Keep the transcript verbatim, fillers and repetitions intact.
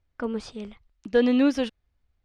comme au ciel. Donne-nous